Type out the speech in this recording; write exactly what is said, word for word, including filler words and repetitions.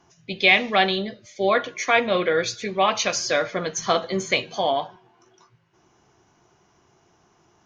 began running Ford Trimotors to Rochester from its hub in Saint Paul.